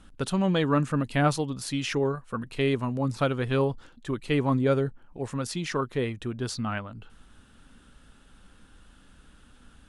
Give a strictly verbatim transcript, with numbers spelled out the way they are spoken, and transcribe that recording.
The tunnel may run from a castle to the seashore, from a cave on one side of a hill to a cave on the other, or from a seashore cave to a distant island.